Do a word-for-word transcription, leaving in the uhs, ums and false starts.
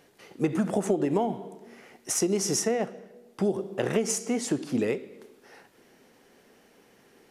Mais plus profondément, c'est nécessaire pour rester ce qu'il est,